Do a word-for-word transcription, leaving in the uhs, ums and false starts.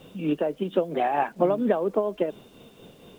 預計之中嘅。我諗有好多嘅